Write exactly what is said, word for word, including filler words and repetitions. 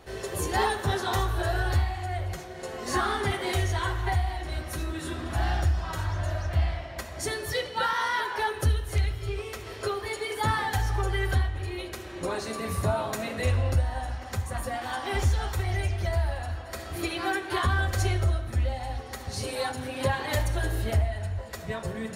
Si l'autre j'en ferais, j'en ai déjà fait, mais toujours me croirais. Je ne suis pas comme toutes ces filles, qu'on des visages, qu'on des habits. Moi j'ai des formes et des rondeurs, ça sert à réchauffer les cœurs. Vive un quartier populaire, j'ai appris à être fier, bien plus